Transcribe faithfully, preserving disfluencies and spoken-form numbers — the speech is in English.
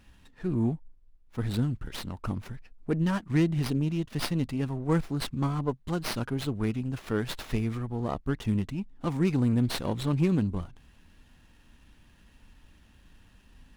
who, for his own personal comfort, would not rid his immediate vicinity of a worthless mob of bloodsuckers awaiting the first favourable opportunity of regaling themselves on human blood.